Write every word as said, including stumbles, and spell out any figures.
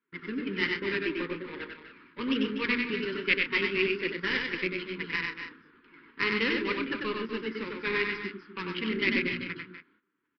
In that photo, we got only important features get highlighted at the recognition mechanism. And uh, what is the purpose of the software and its function in the identification?